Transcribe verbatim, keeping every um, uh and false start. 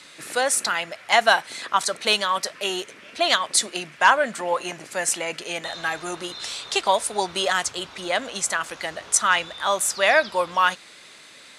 First time ever after playing out a playing out to a barren draw in the first leg in Nairobi. Kickoff will be at eight p m East African time. Elsewhere, Gor Mahia